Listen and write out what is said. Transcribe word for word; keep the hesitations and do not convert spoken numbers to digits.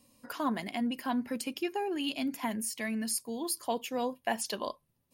common and become particularly intense during the school's cultural festival.